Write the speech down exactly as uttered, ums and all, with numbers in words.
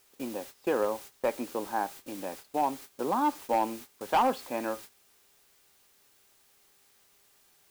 index zero, second will have index one. The last one with our scanner